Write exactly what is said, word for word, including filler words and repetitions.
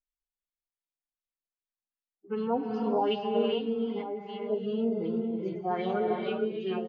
The most widely accepted meaning is biology, like